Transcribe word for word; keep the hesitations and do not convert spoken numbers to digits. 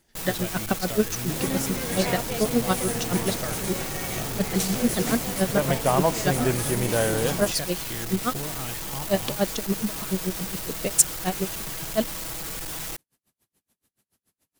አንዳንድ አካባቢዎች ውጊያው ሲካሄድ ቆሞ ነዋሪዎች አምልጠው በተለይም ትናንት በምዕራብ እና ከጠዋት ጀምሮ በኮንጎና በኢትዮጵያ የጸጥታ ኃይሎች መካከል